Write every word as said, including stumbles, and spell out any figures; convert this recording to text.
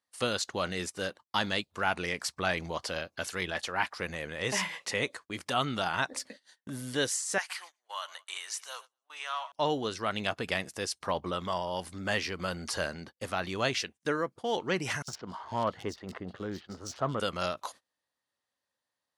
First one is that I make Bradley explain what a, a three-letter acronym is. Tick, we've done that. The second one is that we are always running up against this problem of measurement and evaluation. The report really has some hard-hitting conclusions, and some of them are